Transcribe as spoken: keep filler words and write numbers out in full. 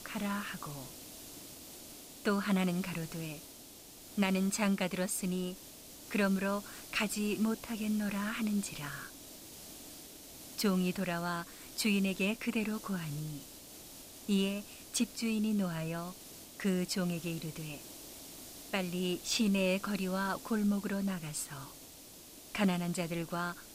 가라 하고 또 하나는 가로되 나는 장가 들었으니 그러므로 가지 못하겠노라 하는지라. 종이 돌아와 주인에게 그대로 고하니 이에 집주인이 노하여 그 종에게 이르되 빨리 시내의 거리와 골목으로 나가서 가난한 자들과